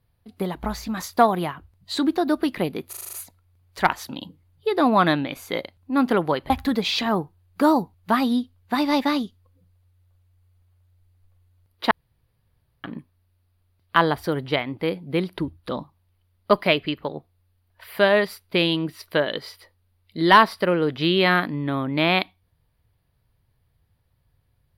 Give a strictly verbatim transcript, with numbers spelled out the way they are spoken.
della prossima storia, subito dopo i credits. Trust me, you don't wanna miss it. Non te lo vuoi. Back to the show. Go, vai, vai, vai, vai. Chan. Alla sorgente del tutto. Ok, people. First things first. L'astrologia non è